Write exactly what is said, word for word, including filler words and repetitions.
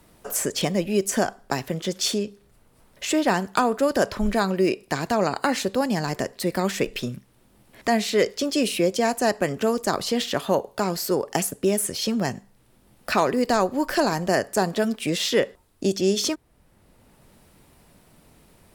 此前的预测 百分之七。 虽然澳洲的通胀率达到了二十多年来的最高水平，但是经济学家在本周早些时候告诉 S B S 新闻，考虑到乌克兰的战争局势以及新